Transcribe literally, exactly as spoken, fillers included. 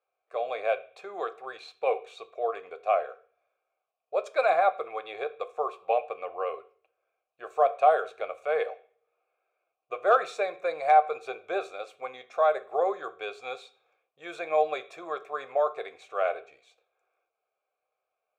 It only had two or three spokes supporting the tire. What's going to happen when you hit the first bump in the road? Your front tire's going to fail. The very same thing happens in business when you try to grow your business using only two or three marketing strategies.